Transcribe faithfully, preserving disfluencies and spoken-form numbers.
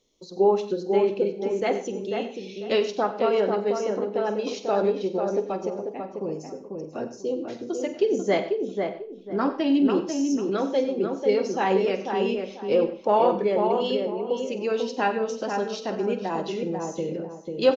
os gostos dele, que ele quiser seguir, eu estou apoiando, eu vejo sempre pela minha história de vida, você pode ser qualquer coisa, pode ser o que você quiser, quiser, não tem limite, não tem limite, se eu sair aqui, eu pobre ali, conseguir hoje estar numa situação de estabilidade financeira, e eu